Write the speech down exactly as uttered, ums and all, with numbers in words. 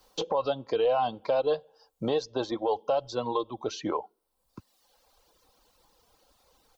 es poden crear encara més desigualtats en l'educació.